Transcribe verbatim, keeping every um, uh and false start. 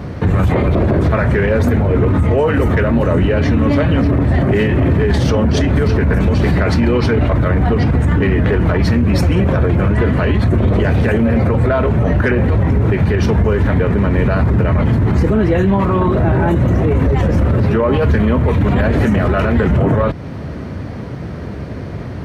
Para que vea este modelo. Hoy lo que era Moravia hace unos años eh, eh, son sitios que tenemos en casi doce departamentos eh, del país, en distintas regiones del país, y aquí hay un ejemplo claro, concreto, de que eso puede cambiar de manera dramática. ¿Se conocía el morro antes de esta situación? Yo había tenido oportunidad de que me hablaran del morro